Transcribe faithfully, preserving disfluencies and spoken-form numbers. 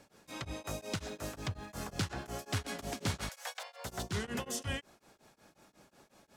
We're no strangers.